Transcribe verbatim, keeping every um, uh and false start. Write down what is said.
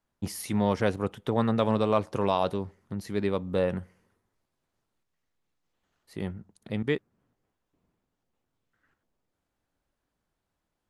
benissimo, cioè soprattutto quando andavano dall'altro lato, non si vedeva bene. Sì. E invece...